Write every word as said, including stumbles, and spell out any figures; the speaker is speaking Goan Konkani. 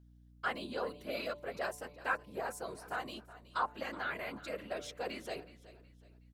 आणि यौथेय प्रजासत्ताक ह्या संस्थांनी आपल्या नाण्यांचेर लश्करी जैत